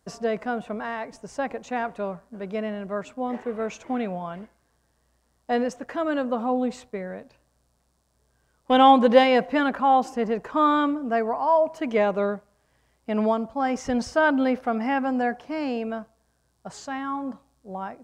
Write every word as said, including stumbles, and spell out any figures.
This day comes from Acts, the second chapter, beginning in verse one through verse twenty-one. And it's the coming of the Holy Spirit. When on the day of Pentecost it had come, they were all together in one place, and suddenly from heaven there came a sound like